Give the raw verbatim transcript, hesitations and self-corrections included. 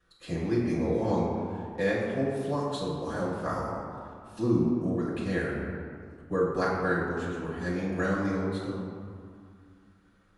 came leaping along, and whole flocks of wildfowl flew over the cairn, where blackberry bushes were hanging round the old stone.